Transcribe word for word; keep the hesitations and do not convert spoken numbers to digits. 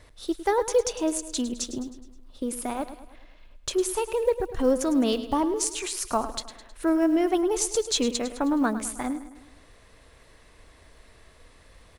He felt it his duty, he said, to second the proposal made by Mister Scott for removing Mister Tutor from amongst them.